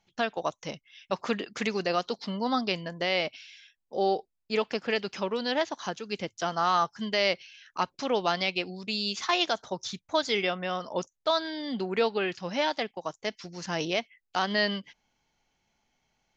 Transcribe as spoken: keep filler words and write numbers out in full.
못할 것 같아. 야, 그, 그리고 내가 또 궁금한 게 있는데, 어, 이렇게 그래도 결혼을 해서 가족이 됐잖아. 근데 앞으로 만약에 우리 사이가 더 깊어지려면 어떤 노력을 더 해야 될 것 같아? 부부 사이에? 나는